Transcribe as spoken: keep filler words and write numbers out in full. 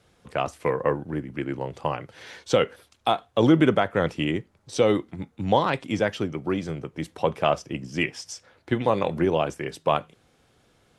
podcast for a really, really long time. So uh, a little bit of background here. So Mike is actually the reason that this podcast exists. People might not realize this, but